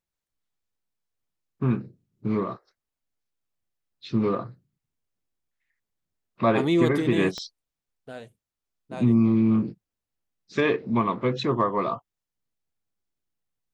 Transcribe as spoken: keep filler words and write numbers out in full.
Mm, sin duda, sin duda. Vale, ¿qué Amigo, prefieres? tienes... Dale, dale. Mm, C, bueno, Pepsi o Coca-Cola.